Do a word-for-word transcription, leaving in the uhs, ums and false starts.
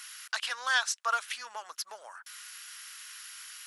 I can last but a few moments more.